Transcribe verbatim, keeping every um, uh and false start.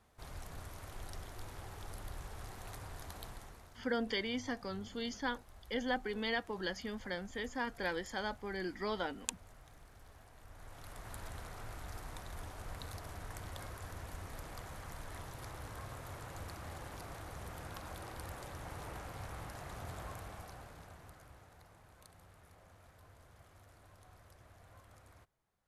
Fronteriza con Suiza, es la primera población francesa atravesada por el Ródano.